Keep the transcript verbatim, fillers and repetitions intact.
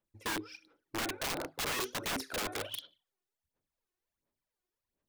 distintius, marcada per uns petits cràters.